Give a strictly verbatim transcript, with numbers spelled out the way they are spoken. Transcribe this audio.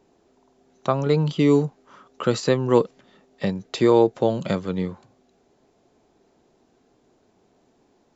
Tanglin Hill Crescent Road and Tiong Poh Avenue